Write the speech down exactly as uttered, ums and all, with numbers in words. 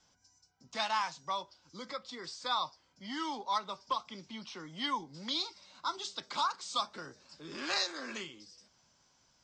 Dead ass, bro. Look up to yourself. You are the fucking future. You. Me? I'm just a cocksucker. Literally.